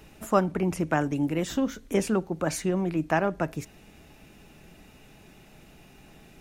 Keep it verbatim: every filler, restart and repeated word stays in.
La font principal d'ingressos és l'ocupació militar al Pakistan.